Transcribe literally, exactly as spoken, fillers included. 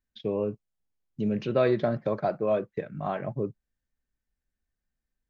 说你们知道一张小卡多少钱吗？然后